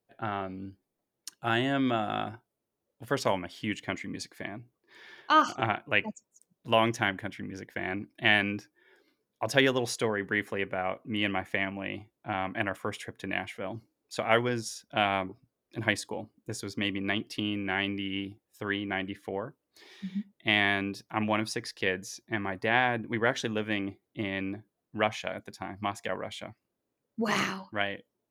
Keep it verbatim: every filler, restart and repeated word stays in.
Um, I am, uh, well, first of all, I'm a huge country music fan, Ah, uh, like that's longtime country music fan. And I'll tell you a little story briefly about me and my family um, and our first trip to Nashville. So I was um, in high school. This was maybe nineteen ninety-three, ninety-four. Mhm. And I'm one of six kids. And my dad, we were actually living in Russia at the time, Moscow, Russia. Wow. Right.